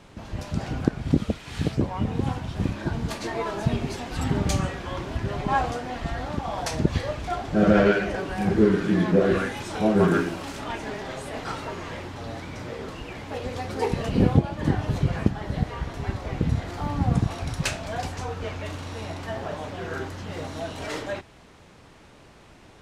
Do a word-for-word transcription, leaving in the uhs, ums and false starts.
And go to Bryce Hunter.